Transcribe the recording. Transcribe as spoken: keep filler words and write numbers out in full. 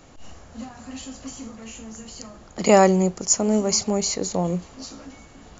реальные пацаны восьмой сезон